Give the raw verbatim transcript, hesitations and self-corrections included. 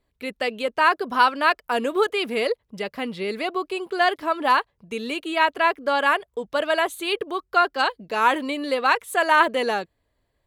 कृतज्ञताक भावनाक अनुभूति भेल जखन रेलवे बुकिंग क्लर्क हमरा दिल्लीक यात्राक दौरान ऊपरवला सीट बुक कऽ कऽ गाढ़ निन्न लेबाक सलाह देलक।